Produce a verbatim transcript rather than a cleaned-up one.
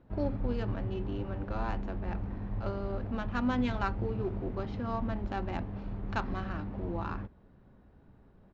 กูคุยกับมันดีๆมันก็อาจจะแบบเออมันถ้ามันยังรักกูอยู่กูก็เชื่อว่ามันจะแบบกลับมาหากูอะ